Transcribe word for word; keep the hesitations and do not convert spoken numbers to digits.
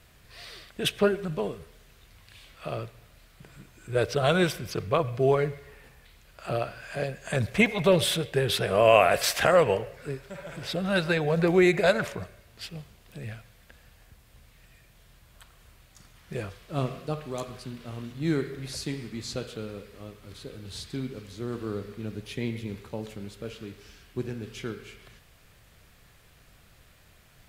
Just put it in the bulletin. Uh, that's honest, it's above board, uh, and, and people don't sit there and say, oh, that's terrible. They, sometimes they wonder where you got it from. So, anyhow. Yeah. Uh, Doctor Robinson, um, you you seem to be such a, a, an astute observer of, you know, the changing of culture, and especially within the church.